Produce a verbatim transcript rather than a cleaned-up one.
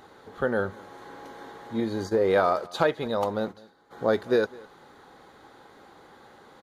The printer uses a uh, typing element like this